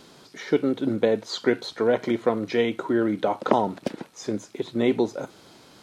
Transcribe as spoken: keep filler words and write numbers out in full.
shouldn't embed scripts directly from jQuery dot com, since it enables a